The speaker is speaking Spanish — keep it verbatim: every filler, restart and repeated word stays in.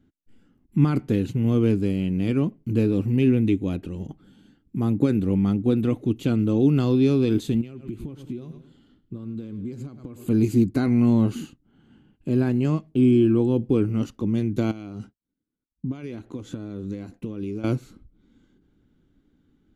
Martes nueve de enero de dos mil veinticuatro. Me encuentro, me encuentro escuchando un audio del señor Pifostio donde empieza por felicitarnos el año y luego pues nos comenta varias cosas de actualidad